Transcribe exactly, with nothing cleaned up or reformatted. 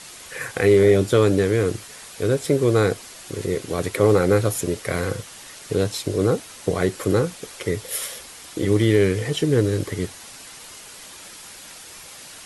아니, 왜 여쭤봤냐면, 여자친구나, 이제 뭐 아직 결혼 안 하셨으니까, 여자친구나, 뭐 와이프나, 이렇게 요리를 해주면은 되게